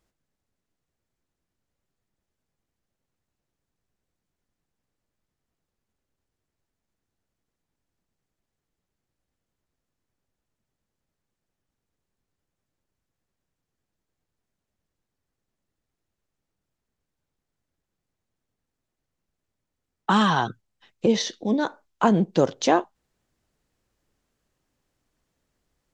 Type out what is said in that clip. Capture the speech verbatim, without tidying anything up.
Ah, es una antorcha.